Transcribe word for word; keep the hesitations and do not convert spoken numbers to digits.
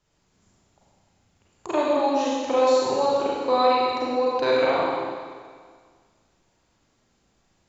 продолжить просмотр гарри поттера